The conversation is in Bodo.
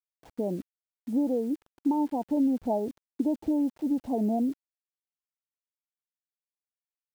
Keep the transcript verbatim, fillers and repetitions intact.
जेरै मावसाफोरनिफ्राय गोख्रै सिबिथायमोन।